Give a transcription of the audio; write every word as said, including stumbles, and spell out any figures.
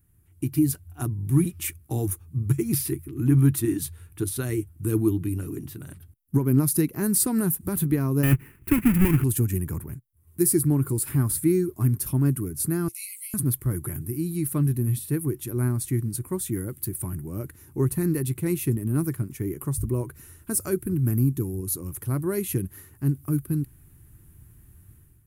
It is a breach of basic liberties to say there will be no internet. Robin Lustig and Somnath Bhattabyal there, talking to Monocle's Georgina Godwin. This is Monocle's House View. I'm Tom Edwards. Now, the Erasmus programme, the E U-funded initiative which allows students across Europe to find work or attend education in another country across the bloc, has opened many doors of collaboration and opened